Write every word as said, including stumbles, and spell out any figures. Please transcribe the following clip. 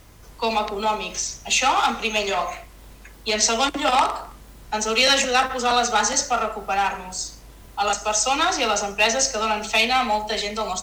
com econòmics. Això en primer lloc. I en segon lloc, ens hauria d'ajudar a posar les bases per recuperar-nos, a les persones i a les empreses que donen feina a molta gent del nostre